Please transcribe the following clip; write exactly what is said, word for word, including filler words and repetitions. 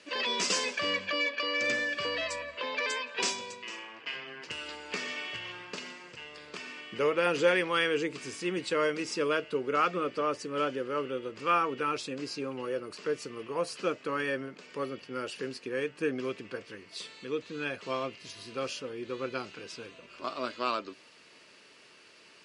Dobar dan, želim, moje ime Žikica Simić, ova emisija Leto u gradu na talasima Radio Beograda dva. U današnjoj emisiji imamo jednog specijalnog gosta, to je poznati naš filmski reditelj Milutin Petrović. Milutine, hvala ti što si došao i dobar dan pre svega. Hvala, hvala.